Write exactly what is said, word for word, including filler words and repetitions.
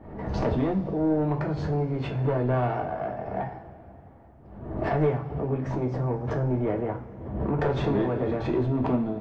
زوين وما كرهتش نغني شي وحده على عليها نقول لك سميتها وتغني لي عليها ما كرهتش نقول عليها شي اسم يكون